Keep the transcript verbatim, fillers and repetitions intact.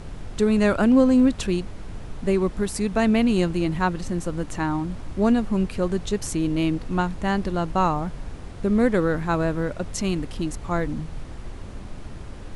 During their unwilling retreat, they were pursued by many of the inhabitants of the town, one of whom killed a gypsy named Martin de la Barre. The murderer, however, obtained the king's pardon.